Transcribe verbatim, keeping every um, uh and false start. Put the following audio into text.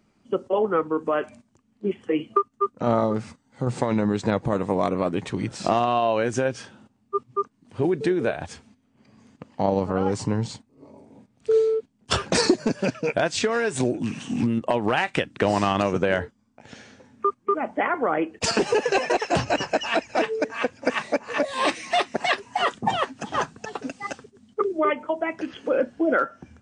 the phone number, but let me see. Oh, uh, her phone number is now part of a lot of other tweets. Oh, is it? Who would do that? All of our uh, listeners. That sure is a racket going on over there. You got that right. Why go back to Twitter?